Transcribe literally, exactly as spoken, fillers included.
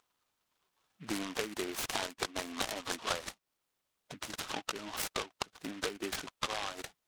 The invaders had the name everywhere. The beautiful girl spoke of the invaders with pride.